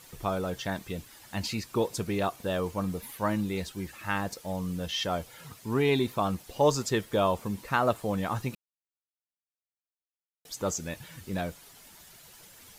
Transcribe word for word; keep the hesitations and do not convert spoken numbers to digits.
the Polo champion, and she's got to be up there with one of the friendliest we've had on the show. Really fun, positive girl from California. I think, doesn't it? You know,